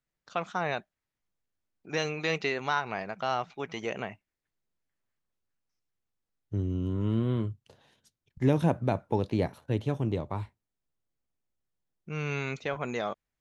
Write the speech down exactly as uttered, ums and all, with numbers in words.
ค่อนข้างจะเรื่องเรื่องจะมากหน่อยแล้วก็พูดจะเยอะหน่อยอืมแล้วครับแบบปกติอะเคยเที่ยวคนเดียวปะอืมเที่ยวคนเดียว